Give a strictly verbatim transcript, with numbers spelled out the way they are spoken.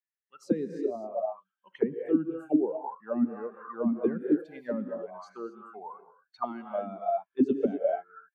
Let's say it's, uh, okay, third and four. You're on, you're, you're on their fifteen-yard line. It's third and four. Time uh, is a factor.